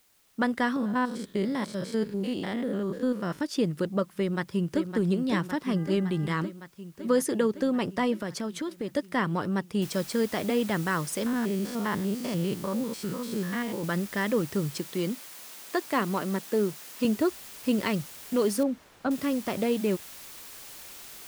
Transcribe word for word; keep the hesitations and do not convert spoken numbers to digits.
Bắn cá hồng hoang trực tuyến là trò chơi thú vị đã được đầu tư và phát triển vượt bậc về mặt hình thức từ những nhà phát hành game đình đám. Với sự đầu tư mạnh tay và trau chuốt về tất cả mọi mặt thì trò chơi tại đây đảm bảo sẽ mang đến cho bạn những trải nghiệm có một sự từ hai ổ bắn cá đổi thưởng trực tuyến. Tất cả mọi mặt từ hình thức, hình ảnh, nội dung, âm thanh tại đây đều